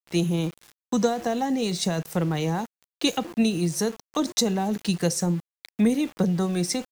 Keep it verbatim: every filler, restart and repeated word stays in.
सकते हैं। खुदा ताला ने इरशाद फरमाया कि अपनी इज्जत और जलाल की कसम, मेरे बंदों में से